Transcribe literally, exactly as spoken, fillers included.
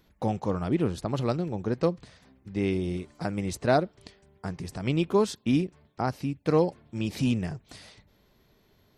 con coronavirus. Estamos hablando en concreto de administrar antihistamínicos y acitromicina.